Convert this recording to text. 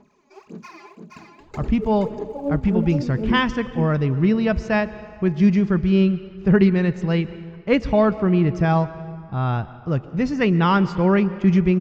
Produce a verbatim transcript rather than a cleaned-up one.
Are people, are people being sarcastic, or are they really upset with Juju for being thirty minutes late? It's hard for me to tell. Uh, look, this is a non-story, Juju being